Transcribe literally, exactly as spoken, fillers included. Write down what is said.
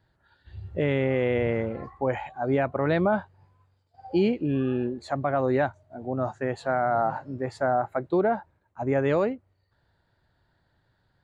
eh, pues había problemas y se han pagado ya algunas de esas, de esas facturas a día de hoy.